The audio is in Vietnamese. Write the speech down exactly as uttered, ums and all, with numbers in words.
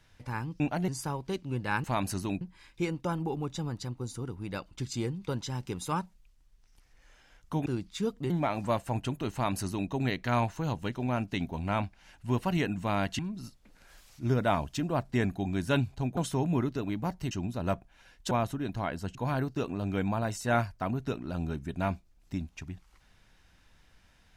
tháng an ninh sau Tết Nguyên đán phạm sử dụng. Hiện toàn bộ một trăm phần trăm quân số được huy động trực chiến, tuần tra kiểm soát. Cục từ trước đến mạng và phòng chống tội phạm sử dụng công nghệ cao phối hợp với Công an tỉnh Quảng Nam vừa phát hiện và chiếm lừa đảo chiếm đoạt tiền của người dân thông qua số mười đối tượng bị bắt thì chúng giả lập. Qua số điện thoại giờ có hai đối tượng là người Malaysia, tám đối tượng là người Việt Nam. Tin cho biết.